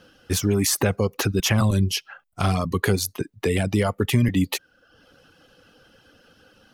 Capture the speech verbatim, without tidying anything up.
is really step up to the challenge uh, because th- they had the opportunity to.